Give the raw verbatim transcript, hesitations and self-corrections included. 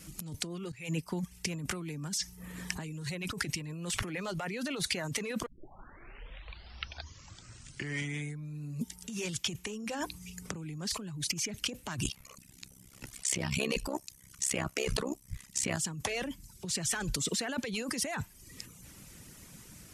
No todos los génicos tienen problemas. Hay unos génicos que tienen unos problemas, varios de los que han tenido problemas. Eh, y el que tenga problemas con la justicia, que pague. Sea Géneco, sea Petro, sea Samper o sea Santos, o sea el apellido que sea.